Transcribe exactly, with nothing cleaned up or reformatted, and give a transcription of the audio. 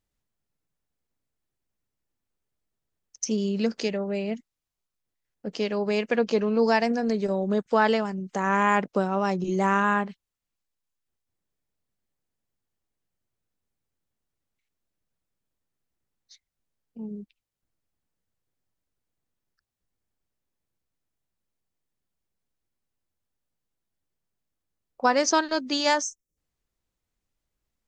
Sí, los quiero ver, los quiero ver, pero quiero un lugar en donde yo me pueda levantar, pueda bailar. Mm, ¿Cuáles son los días?